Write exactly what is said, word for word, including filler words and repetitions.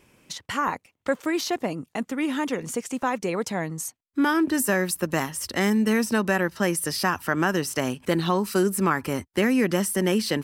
pack for free shipping and three sixty-five day returns. Mom deserves the best, and there's no better place to shop for Mother's Day than Whole Foods Market. They're your destination